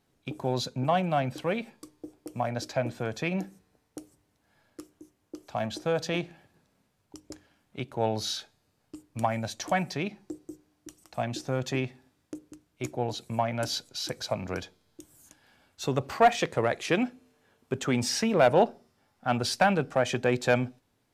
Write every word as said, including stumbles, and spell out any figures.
equals nine hundred ninety-three minus ten thirteen times thirty equals minus twenty times thirty equals minus six hundred. So the pressure correction between sea level and the standard pressure datum